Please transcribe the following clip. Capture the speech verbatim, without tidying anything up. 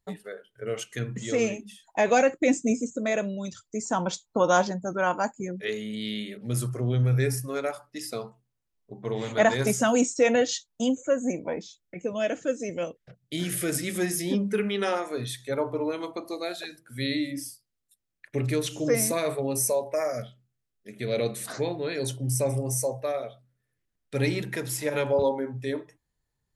Era os campeões. Sim, agora que penso nisso, isso também era muito repetição, mas toda a gente adorava aquilo. E... Mas o problema desse não era a repetição. O problema era a desse... repetição e cenas infazíveis. Aquilo não era fazível. Infazíveis e intermináveis, que era o problema para toda a gente que vê isso. Porque eles começavam Sim. a saltar. Aquilo era o de futebol, não é? Eles começavam a saltar para ir cabecear a bola ao mesmo tempo.